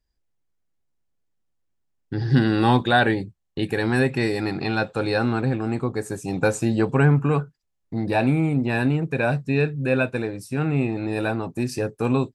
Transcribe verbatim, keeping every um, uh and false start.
No, claro, y, y créeme de que en, en- en la actualidad no eres el único que se sienta así. Yo, por ejemplo, ya ni, ya ni enterado estoy de, de la televisión ni, ni de las noticias. Todo lo,